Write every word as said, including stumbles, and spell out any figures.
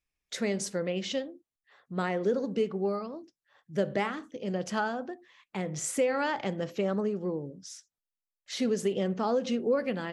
Transformation, My Little Big World, The Bath in a Tub, and Sarah and the Family Rules. She was the anthology organizer